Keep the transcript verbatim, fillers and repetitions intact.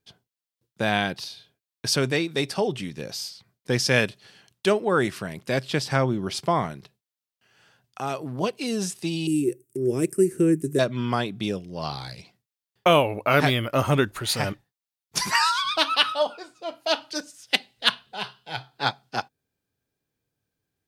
that, so they, they told you this. They said, don't worry, Frank, that's just how we respond. Uh, what is the likelihood that that might be a lie? Oh, I ha- mean, a hundred percent. I was about to say.